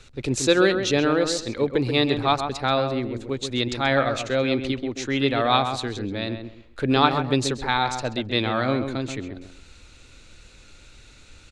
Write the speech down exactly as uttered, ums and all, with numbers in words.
The considerate, generous, and open-handed hospitality with which the entire Australian people treated our officers and men could not have been surpassed had they been our own countrymen.